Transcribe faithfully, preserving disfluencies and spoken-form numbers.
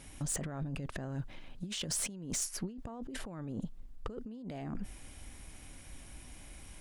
said Robin Goodfellow. "You shall see me sweep all before me. Put me down."